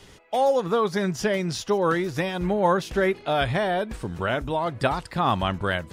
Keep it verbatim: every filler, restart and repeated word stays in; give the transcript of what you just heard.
All of those insane stories and more straight ahead from brad blog dot com. I'm Brad